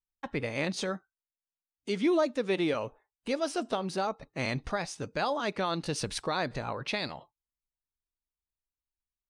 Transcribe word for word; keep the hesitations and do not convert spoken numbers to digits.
Happy to answer. If you liked the video, give us a thumbs up and press the bell icon to subscribe to our channel.